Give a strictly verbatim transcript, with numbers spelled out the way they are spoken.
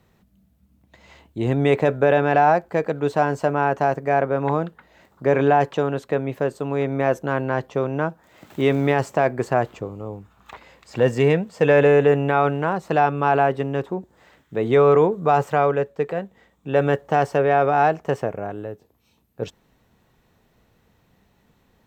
ይህም የከበረ መልአክ ከቅዱሳን ሰማዕታት ጋር በመሆን ገድላቸውን እስከሚፈጽሙ የሚያጽናናቸውና የሚያስታግሳቸው ነው። ስለዚህም ስለ ልዕልናውና ስለ አማላጅነቱ በየወሩ በአስራ ሁለት ቀን ለመታሰቢያ በዓል ተሰራለት።